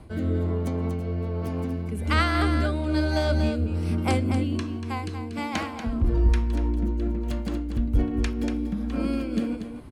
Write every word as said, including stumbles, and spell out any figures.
'Cause I'm gonna love you and me.